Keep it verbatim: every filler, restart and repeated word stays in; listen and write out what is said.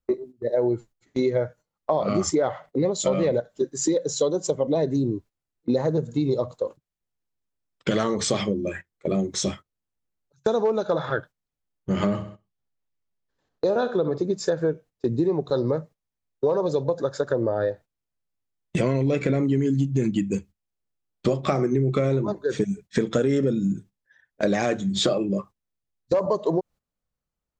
قوي فيها اه دي اه سياحه، انما السعوديه اه لا، السي- السعوديه تسافر لها ديني، لهدف ديني اكتر. كلامك صح، والله كلامك صح. بس انا بقول لك على حاجه، اها. ايه رايك لما تيجي تسافر تديني مكالمه وانا بظبط لك سكن معايا؟ يا مان والله كلام جميل جدا جدا. توقع مني والله مكالمة بجد، في في القريب ال- العاجل ان شاء الله. ظبط امور